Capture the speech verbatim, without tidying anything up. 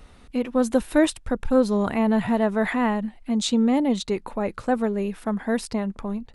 It was the first proposal Anna had ever had, and she managed it quite cleverly from her standpoint.